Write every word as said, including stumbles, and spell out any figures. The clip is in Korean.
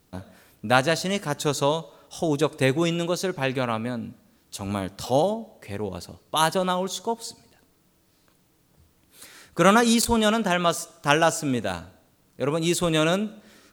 나 자신이 갇혀서 허우적대고 있는 것을 발견하면 정말 더 괴로워서 빠져나올 수가 없습니다. 그러나 이 소녀는 닮았, 달랐습니다. 여러분, 이 소녀는